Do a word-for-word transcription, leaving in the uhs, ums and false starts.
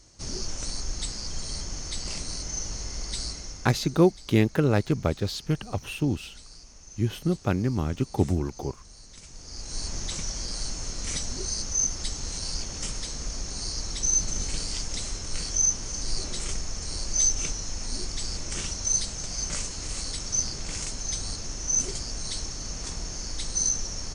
اسہ گوٚو کینکہٕ لٹہ بچس پیٹھ افسوس یس نہٕ پننہ ماجہ قبول کوٚر۔